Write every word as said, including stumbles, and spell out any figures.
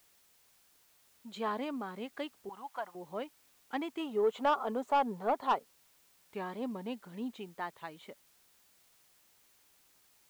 જ્યારે મારે કંઈક પૂરું કરવું હોય અને તે યોજના અનુસાર ન થાય ત્યારે મને ઘણી ચિંતા થાય છે.